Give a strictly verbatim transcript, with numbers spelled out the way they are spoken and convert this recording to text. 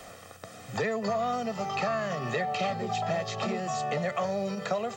They're one of a kind, they're Cabbage Patch Kids in their own color.